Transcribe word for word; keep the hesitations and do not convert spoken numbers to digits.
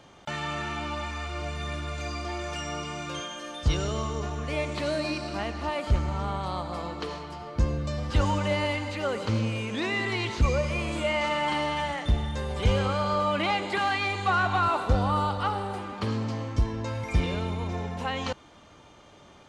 就连这一排排小路，就连这一缕缕炊烟，就连这一把把火，就盼有。